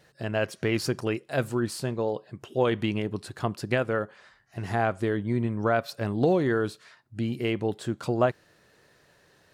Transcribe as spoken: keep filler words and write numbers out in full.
And that's basically every single employee being able to come together and have their union reps and lawyers be able to collect